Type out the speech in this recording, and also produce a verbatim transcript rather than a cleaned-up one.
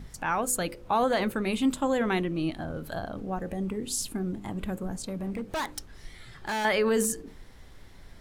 spouse. Like, all of that information totally reminded me of uh, waterbenders from Avatar: The Last Airbender. But uh, it was